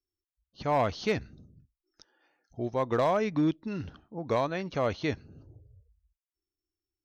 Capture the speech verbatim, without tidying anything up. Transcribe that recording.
Kjake. Hun var glad i gutten og ga den en kjake.